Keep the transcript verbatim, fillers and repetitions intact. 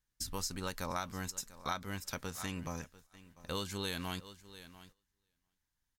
It's supposed to be like a labyrinth, labyrinth type of thing, but it was really annoying.